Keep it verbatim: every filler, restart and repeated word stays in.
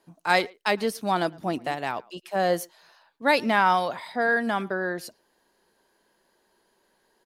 I, I just want to point that out because right now her numbers